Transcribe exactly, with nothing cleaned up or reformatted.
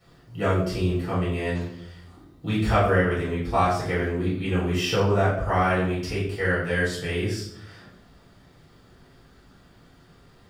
young team coming in, we cover everything, we plastic everything, we you know we show that pride and we take care of their space.